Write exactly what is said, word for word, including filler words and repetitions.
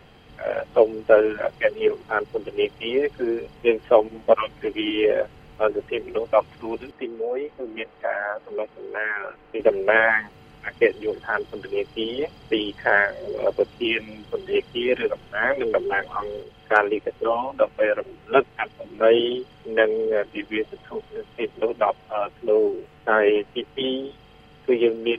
សូមទៅអគ្គនាយកដ្ឋានពន្ធនាគារគឺយើងសូមបរិយាកាសអន្តរជាតិមនុស្សដល់ខ្លួនទីមួយគឺមានការសម្ដែងសម្ដាលពីតំណាងអគ្គនាយកដ្ឋានពន្ធនាគារពីខាងប្រធានពន្ធនាគារឬតំណាងនិងតំណាងអង្គការលីកាដូដើម្បីរំលឹកអត្ថន័យនិងទិវាសិទ្ធិមនុស្សដល់ធ្នូហើយទីពីរគឺយើងមាន